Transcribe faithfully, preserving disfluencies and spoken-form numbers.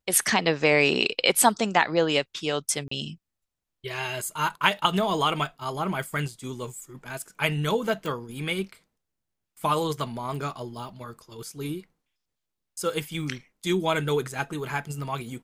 is kind of very, it's something that really appealed to me. Yes, I, I I know a lot of my a lot of my friends do love Fruit Baskets. I know that the remake follows the manga a lot more closely. So if you do want to know exactly what happens in the manga, you